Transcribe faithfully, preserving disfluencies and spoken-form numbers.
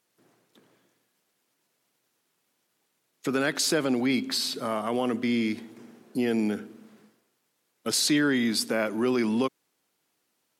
For the next seven weeks, uh, I want to be in a series that really looks